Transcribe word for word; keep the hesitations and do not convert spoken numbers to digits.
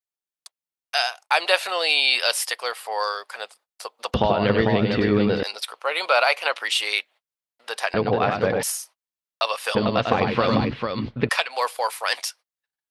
uh, I'm definitely a stickler for kind of the, the plot and everything, and everything too, in the, in the script writing, but I can appreciate the technical aspects of a film, aside from, from the kind of more forefront